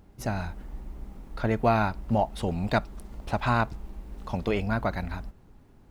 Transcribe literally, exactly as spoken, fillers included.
จะเขาเรียกว่าเหมาะสมกับสภาพของตัวเองมากกว่ากันครับ